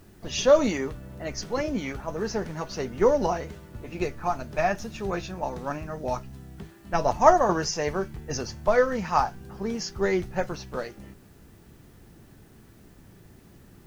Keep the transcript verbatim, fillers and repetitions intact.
to show you and explain to you how the wrist saver can help save your life if you get caught in a bad situation while running or walking. Now the heart of our wrist saver is this fiery hot police grade pepper spray.